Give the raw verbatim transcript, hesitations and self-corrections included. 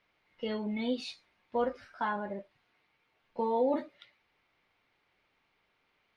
que uneix Port Harcourt